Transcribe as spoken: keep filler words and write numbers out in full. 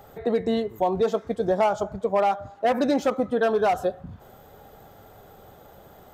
Activity phone দিয়ে সবকিছু দেখা সবকিছু করা এভরিথিং সবকিছু এটার মধ্যে আছে।